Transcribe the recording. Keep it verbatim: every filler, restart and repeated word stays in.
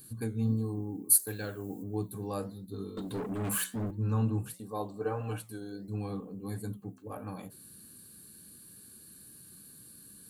um bocadinho, se calhar, o, o outro lado de, de, de um, festi- não de um festival de verão, mas de, de, uma- de um evento popular, não é?